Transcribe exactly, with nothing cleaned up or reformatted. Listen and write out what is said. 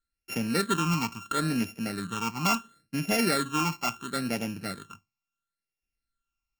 შემდეგ რუმინეთის კომუნისტმა ლიდერებმა მთელი აიძულეს ტახტიდან გადამდგარება.